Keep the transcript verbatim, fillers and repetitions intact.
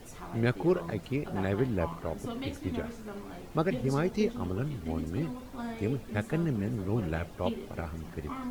مےٚ کوٚر اکہِ نوِ لیپ ٹاپُک التجا مگر حمایتی عملن ووٚن مےٚ تم ہیکن نہٕ مےٚ نوٚو لیپ ٹاپ فراہم کٔرتھ۔